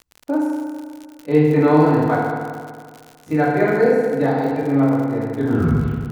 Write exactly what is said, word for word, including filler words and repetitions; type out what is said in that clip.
Entonces, este, no vamos a empate. Si la pierdes, ya hay que terminar la partida.